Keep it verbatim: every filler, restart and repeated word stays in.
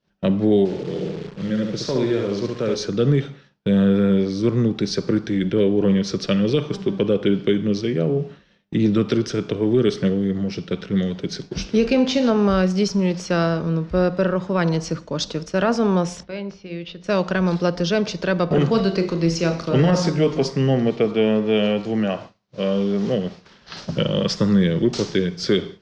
або мені написали, я звертаюся до них, звернутися, прийти до органів соціального захисту, подати відповідну заяву. І до тридцятого вересня ви можете отримувати ці кошти. Яким чином здійснюється ну, перерахування цих коштів? Це разом з пенсією, чи це окремим платежем, чи треба приходити кудись? Як... У нас йде в основному це двома ну, основні виплати. Це